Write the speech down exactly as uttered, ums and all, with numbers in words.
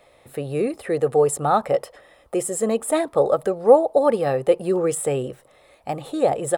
For you through the voice market, this is an example of the raw audio that you'll receive. And here is a